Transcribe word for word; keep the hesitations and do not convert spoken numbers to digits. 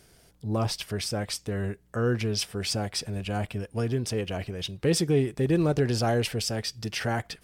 lust for sex, their urges for sex and ejaculate. Well, they didn't say ejaculation. Basically, they didn't let their desires for sex detract